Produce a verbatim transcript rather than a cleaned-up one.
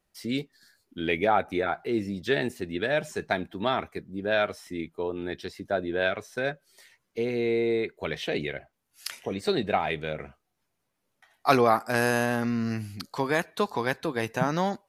legati a esigenze diverse, time to market diversi, con necessità diverse, e quale scegliere? Quali sono i driver? Allora, ehm, corretto, corretto Gaetano,